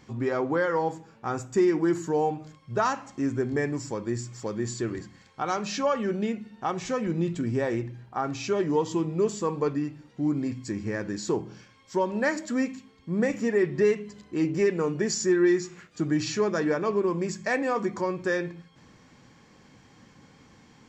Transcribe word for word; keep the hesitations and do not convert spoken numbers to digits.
be aware of and stay away from. That is the menu for this for this series, and I'm sure you need I'm sure you need to hear it. I'm sure you also know somebody who needs to hear this. So from next week, make it a date again on this series to be sure that you are not going to miss any of the content